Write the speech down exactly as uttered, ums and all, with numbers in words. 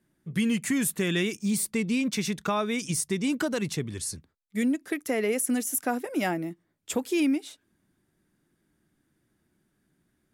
bin iki yüz T L'ye istediğin çeşit kahveyi istediğin kadar içebilirsin. Günlük kırk T L'ye sınırsız kahve mi yani? Çok iyiymiş.